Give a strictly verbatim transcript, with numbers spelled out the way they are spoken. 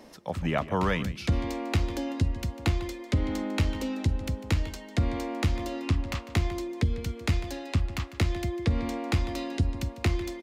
of the upper range.